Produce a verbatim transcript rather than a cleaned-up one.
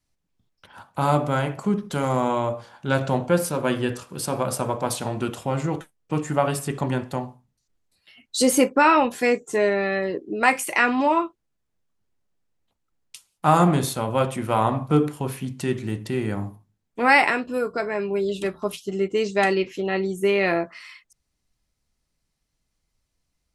Ah ben écoute, euh, la tempête, ça va y être, ça va, ça va passer en deux, trois jours. Toi, tu vas rester combien de temps? Je sais pas, en fait, euh, max un mois. Ah mais ça va, tu vas un peu profiter de l'été, hein. Ouais, un peu quand même, oui. Je vais profiter de l'été, je vais aller finaliser euh,